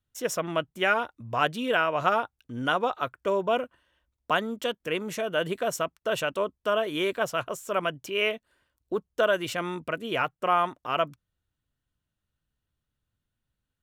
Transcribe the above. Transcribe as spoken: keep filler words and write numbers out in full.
तस्य सम्मत्या बाजीरावः नव अक्टोबर् पञ्चत्रिंशदधिकसप्तशतोत्तरएकसहस्रमध्ये उत्तरदिशं प्रति यात्राम् आरब्